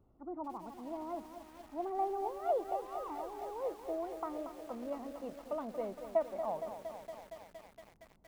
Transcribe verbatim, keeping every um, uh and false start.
เขาเพิ่งโทรมาบอกว่าฉันเลยโทรมาเลยนุ้ยเจ๊โอ้ยฟังสำเนียงอังกฤษฝรั่งเศสแทบไม่ออก